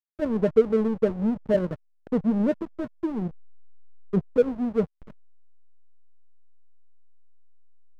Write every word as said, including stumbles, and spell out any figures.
that they believe that you can. If you look at the seed, it shows you the